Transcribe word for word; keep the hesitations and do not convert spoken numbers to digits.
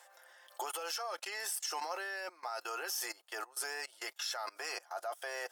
گزارش آکیست شمار مدارسی که روز یک شنبه هدف